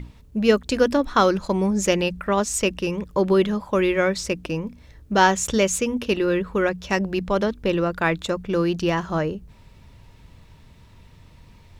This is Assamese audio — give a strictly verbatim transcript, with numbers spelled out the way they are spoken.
ব্যক্তিগত ফাউলসমূহ যেনে ক্ৰছ চেকিং, অবৈধ শৰীৰৰ চেকিং বা স্লেচিং খেলুৱৈৰ সুৰক্ষাক বিপদত পেলোৱা কাৰ্যক লৈ দিয়া হয়।